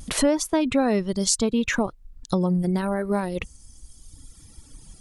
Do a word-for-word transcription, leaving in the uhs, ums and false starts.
At first they drove at a steady trot along the narrow road.